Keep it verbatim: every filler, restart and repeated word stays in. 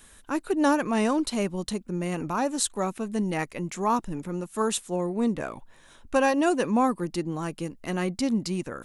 I could not at my own table take the man by the scruff of the neck and drop him from the first-floor window, but I know that Margaret didn't like it, and I didn't either.